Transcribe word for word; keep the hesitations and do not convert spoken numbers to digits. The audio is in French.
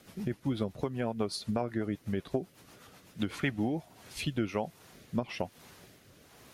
épouse en premières noces Marguerite Métraux, de Fribourg, fille de Jean, marchand.